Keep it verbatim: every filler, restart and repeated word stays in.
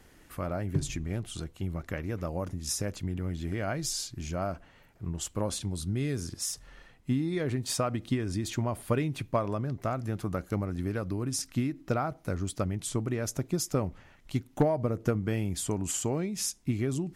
fará investimentos aqui em Vacaria da ordem de sete milhões de reais, já nos próximos meses. E a gente sabe que existe uma frente parlamentar dentro da Câmara de Vereadores que trata justamente sobre esta questão, que cobra também soluções e resultados